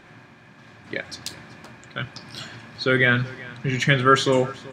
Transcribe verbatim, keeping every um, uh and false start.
yet. Okay. So again, here's your transversal